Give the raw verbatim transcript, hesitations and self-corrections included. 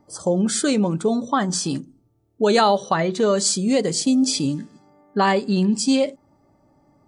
从睡梦中唤醒，我要怀着喜悦的心情来迎接